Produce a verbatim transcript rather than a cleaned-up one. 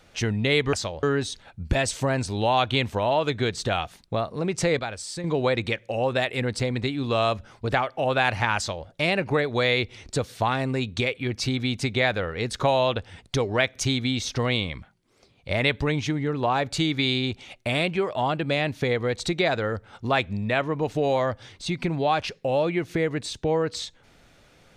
It's your neighbors, best friends log in for all the good stuff. Well, let me tell you about a single way to get all that entertainment that you love without all that hassle, and a great way to finally get your T V together. It's called DirecTV Stream. And it brings you your live T V and your on-demand favorites together like never before, so you can watch all your favorite sports